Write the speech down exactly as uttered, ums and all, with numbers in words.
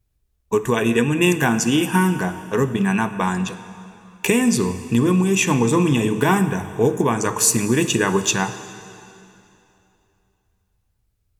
otwariremu n'enganzo y'ihanga Robina Nabbanja. Kenzo niwe mweshongozi omunya-Uganda ow'okubanza kusingura ekirabo kya